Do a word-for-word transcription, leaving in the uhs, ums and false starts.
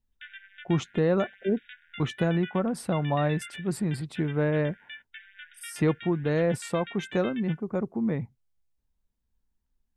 Costela e, costela e coração, mas, tipo assim, se tiver, se eu puder, só costela mesmo que eu quero comer.